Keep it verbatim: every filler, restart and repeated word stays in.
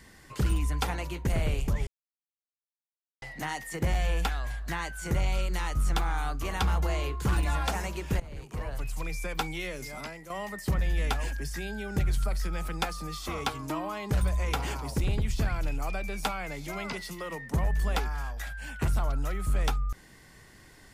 Please, I'm tryna get paid. Not today, not today, not tomorrow. Get out my way, please, I'm tryna get paid. Yeah. For twenty-seven years, I ain't going for twenty-eight. Been seeing you niggas flexing and finessing this shit. You know I ain't never ate. Been seeing you shining, all that designer. You ain't get your little bro plate. That's how I know you fake.